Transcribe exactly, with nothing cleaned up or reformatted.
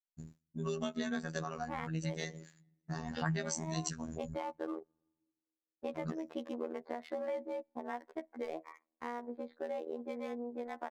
তোমার প্লেয়ার খেলতে ভালো লাগে, নিজেকে হান্ড্রেড পার্সেন্ট দিতে ইচ্ছে করে। এটা তুমি ঠিকই বলেছো। আসলে যে খেলার ক্ষেত্রে বিশেষ করে এই যে নিজেরা